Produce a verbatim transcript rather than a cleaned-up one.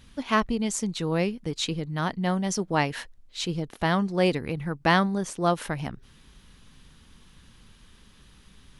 The happiness and joy that she had not known as a wife, she had found later in her boundless love for him.